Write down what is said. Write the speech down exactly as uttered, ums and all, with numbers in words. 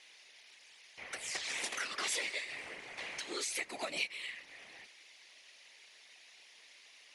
博士、どうしてここに。